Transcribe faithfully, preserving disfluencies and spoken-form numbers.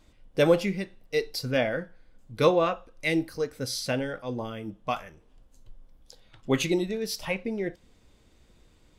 Then once you hit it to there, go up and click the center align button. What you're going to do is type in your